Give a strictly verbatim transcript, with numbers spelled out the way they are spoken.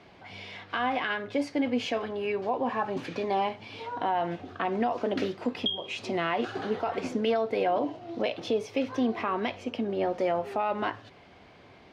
I am just going to be showing you what we're having for dinner. Um, I'm not going to be cooking much tonight. We've got this meal deal, which is fifteen pound Mexican meal deal from